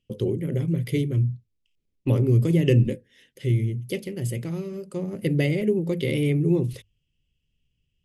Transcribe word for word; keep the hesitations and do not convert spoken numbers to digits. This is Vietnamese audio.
tuổi nào đó mà khi mà mọi người có gia đình á, thì chắc chắn là sẽ có có em bé đúng không, có trẻ em đúng không.